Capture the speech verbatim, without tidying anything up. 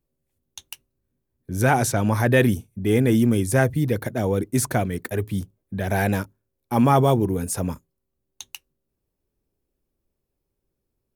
Za a samu hadari da yanayi mai zafi da kaɗawar iska mai ƙarfi da rana, amma babu ruwan sama.